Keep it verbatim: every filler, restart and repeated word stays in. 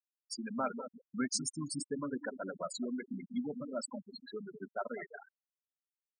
Sin embargo, no existe un sistema de catalogación definitivo para las composiciones de esta regla.